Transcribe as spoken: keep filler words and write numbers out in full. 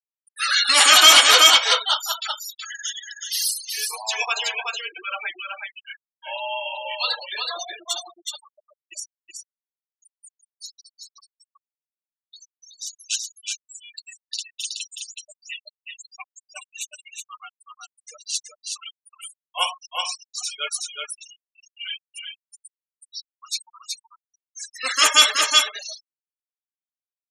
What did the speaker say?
どっちも初めて初めて裏入って裏入ってる。ああ、でもでもちょっとですです。あ、あ、違う違う。